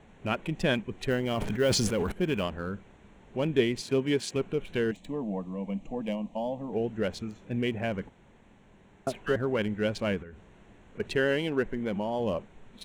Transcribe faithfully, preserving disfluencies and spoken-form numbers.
Not content with tearing off the dresses that were fitted on her, one day Sylvia slipped upstairs to her wardrobe and tore down all her old dresses and made havoc. Not her wedding dress either, but tearing and ripping them all up,